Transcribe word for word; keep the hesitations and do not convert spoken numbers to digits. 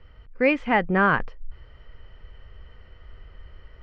Grace had not.